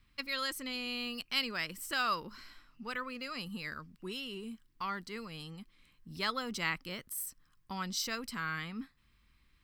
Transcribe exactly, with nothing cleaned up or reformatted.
if you're listening. Anyway, so what are we doing here? We are doing Yellow Jackets on Showtime.